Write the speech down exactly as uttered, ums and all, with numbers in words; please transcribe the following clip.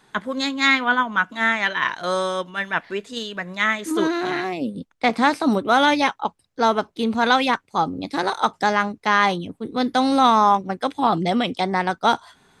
อ่ะพูดง่ายๆว่าเรามักง่ายอะแหละเออมันแบบวิธีมันง่ายสุไมดไง่แต่ถ้าสมมติว่าเราอยากออกเราแบบกินเพราะเราอยากผอมเนี่ยถ้าเราออกกำลังกายอย่างเงี้ยคุณอ้วนต้องลองมันก็ผอมได้เหมือนกันนะแล้วก็